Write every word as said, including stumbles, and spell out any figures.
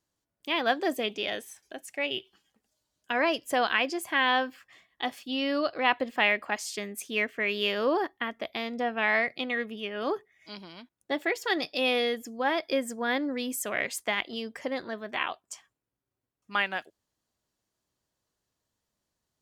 Yeah, I love those ideas. That's great. All right, so I just have a few rapid fire questions here for you at the end of our interview. Mm-hmm. The first one is, what is one resource that you couldn't live without? My,